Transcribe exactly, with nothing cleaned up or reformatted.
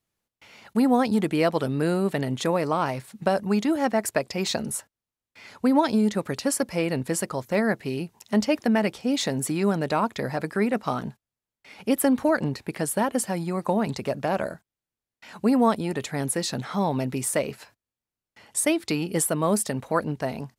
We want you to be able to move and enjoy life, but we do have expectations. We want you to participate in physical therapy and take the medications you and the doctor have agreed upon. It's important because that is how you are going to get better. We want you to transition home and be safe. Safety is the most important thing.